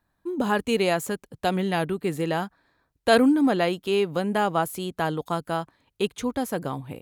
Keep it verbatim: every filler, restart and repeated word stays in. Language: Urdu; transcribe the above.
بھارتی ریاست تمل ناڈو کے ضلع تروونملائی کے وندا واسی تعلقہ کا ایک چھوٹا سا گاؤں ہے۔